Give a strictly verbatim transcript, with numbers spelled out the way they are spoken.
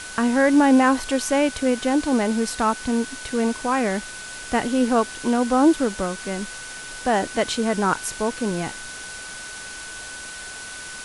I heard my master say to a gentleman who stopped in to inquire that he hoped no bones were broken, but that she had not spoken yet.